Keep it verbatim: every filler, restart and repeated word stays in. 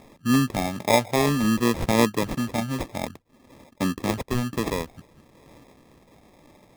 Meantime, all holy angels showered blessings on his head, and prosper and preserve him.